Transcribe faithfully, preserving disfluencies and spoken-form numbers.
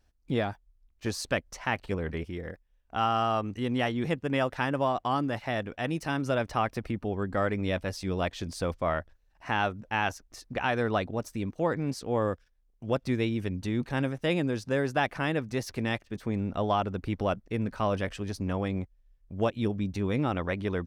Yeah. Just spectacular to hear. Um, and yeah, you hit the nail kind of on the head. Any times that I've talked to people regarding the F S U election so far have asked either like, what's the importance or what do they even do kind of a thing. And there's there's that kind of disconnect between a lot of the people at, in the college actually just knowing what you'll be doing on a regular